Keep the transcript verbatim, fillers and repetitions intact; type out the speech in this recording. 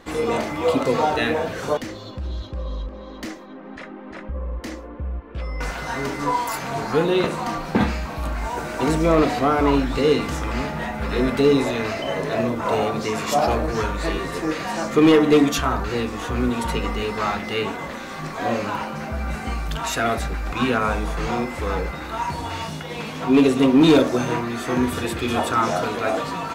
Keep up that. Really, it just be on a grind every day. Every day is a, a new day. Every day is a struggle. Every day is a, for me, every day we try to live. For me, niggas take it day by day. Um, shout out to B I, you feel me? For niggas link me up with him, you feel me? For the studio time, cause like.